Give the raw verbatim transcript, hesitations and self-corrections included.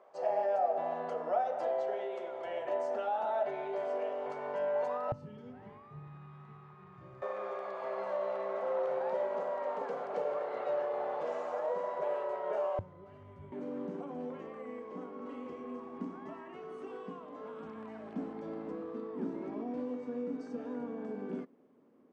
Tell the right to dream and it's not easy. Away from me, but it's alright. You all think sound.